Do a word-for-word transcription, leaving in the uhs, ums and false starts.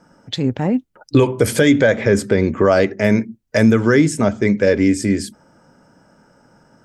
to you, Pete? Look, the feedback has been great. And and the reason I think that is, is